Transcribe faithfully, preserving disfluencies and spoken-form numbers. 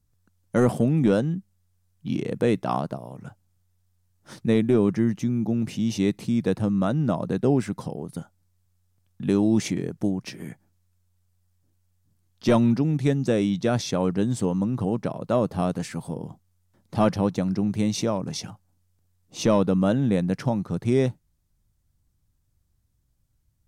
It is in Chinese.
而洪元也被打倒了。那六只军功皮鞋踢得他满脑袋都是口子，流血不止。蒋中天在一家小诊所门口找到他的时候，他朝蒋中天笑了笑，笑得满脸的创可贴。